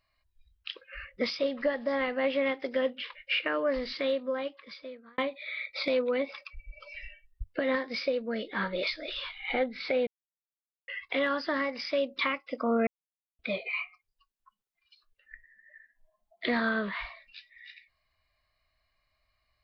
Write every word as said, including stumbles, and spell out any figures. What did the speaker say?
The same gun that I measured at the gun show was the same length, the same height, same width, but not the same weight, obviously. Had the same, and also had the same tactical right there. Um,